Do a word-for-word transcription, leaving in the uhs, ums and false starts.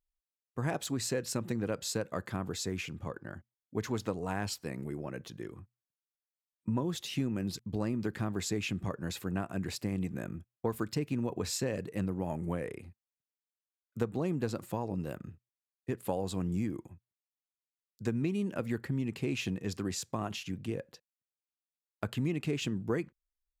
Perhaps we said something that upset our conversation partner, which was the last thing we wanted to do. Most humans blame their conversation partners for not understanding them or for taking what was said in the wrong way. The blame doesn't fall on them. It falls on you. The meaning of your communication is the response you get. A communication breakdown